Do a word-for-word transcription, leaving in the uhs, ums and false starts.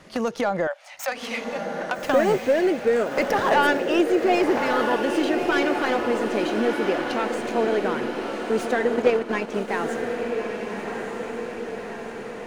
You look younger. So here, I'm telling you. Boom, boom, and boom. It does. Um, Easy Pay is available. This is your final, final presentation. Here's the deal. Chalk's totally gone. We started the day with nineteen thousand.